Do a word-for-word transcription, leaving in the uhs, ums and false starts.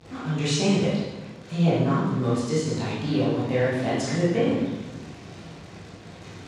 Understand it. They had not the most distant idea what their offense could have been.